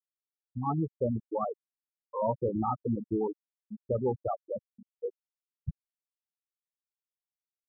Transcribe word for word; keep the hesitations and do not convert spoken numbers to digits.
Non-Hispanic whites are also not the majority in several Southwestern states.